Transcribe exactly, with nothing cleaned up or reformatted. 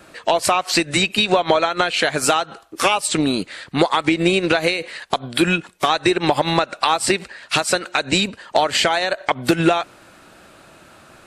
औसाफ सिद्दीकी व मौलाना शहजाद कासमी मुआविनीन रहे। अब्दुल कादिर मोहम्मद आसिफ, हसन अदीब और शायर अब्दुल्ला